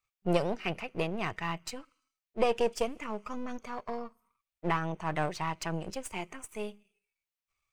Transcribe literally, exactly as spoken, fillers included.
Những hành khách đến nhà ga trước, để kịp chuyến tàu không mang theo ô, đang thò đầu ra trong những chiếc xe taxi.